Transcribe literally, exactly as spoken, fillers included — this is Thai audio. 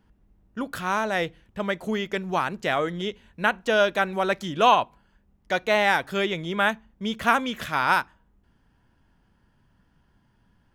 ลูกค้าอะไรทำไมคุยกันหวานแจ๋วอย่างนี้นัดเจอกันวันละกี่รอบกะแกเคยอย่างนี้ไหมมีค้ามีขา